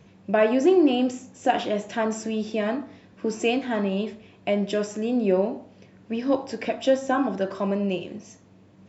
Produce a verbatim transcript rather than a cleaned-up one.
By using names such as Tan Swie Hian, Hussein Haniff, and Joscelin Yeo, we hope to capture some of the common names.